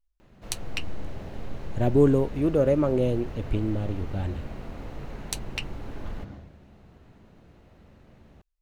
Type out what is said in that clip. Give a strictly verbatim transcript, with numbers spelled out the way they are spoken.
Rabolo yudore mang'eny e piny mar Uganda.